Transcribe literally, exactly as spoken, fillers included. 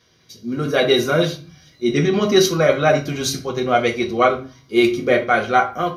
Mélodie des Anges. Et depuis monter sur live là, il toujours supporté nous avec étoile et qui bat page là.